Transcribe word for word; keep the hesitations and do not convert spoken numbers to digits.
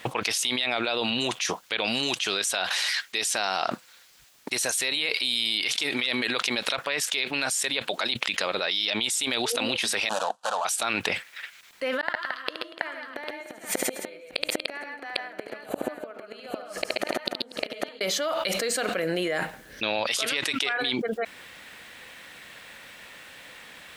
porque sí me han hablado mucho, pero mucho de esa, de esa, de esa serie, y es que me, me, lo que me atrapa es que es una serie apocalíptica, ¿verdad? Y a mí sí me gusta mucho ese género, pero bastante. Te va a encantar esa serie, ese canta, te lo juro por Dios, está increíble. Yo estoy sorprendida. No, es que fíjate que mi...